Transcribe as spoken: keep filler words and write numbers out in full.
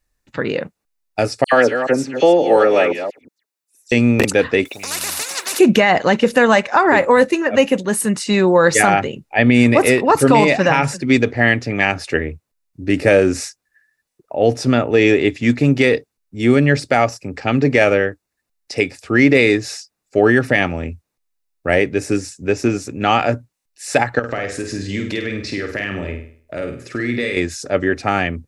for you? As far as principle or like thing that they can could get, like if they're like, all right, or a thing that they could listen to or yeah. something. I mean, what's, it, what's for me, for it has to be the parenting mastery, because ultimately, if you can get, you and your spouse can come together, take three days for your family, right? This is, this is not a sacrifice. This is you giving to your family uh, three days of your time